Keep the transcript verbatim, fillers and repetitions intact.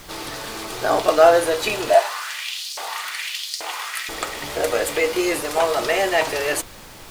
Idemo pa dalje za čimbe. Treba je spet izdi malo na mene, ker je